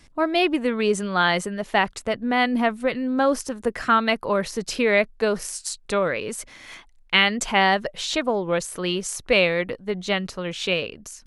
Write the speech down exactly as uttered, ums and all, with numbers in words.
Or maybe the reason lies in the fact that men have written most of the comic or satiric ghost stories, and have chivalrously spared the gentler shades.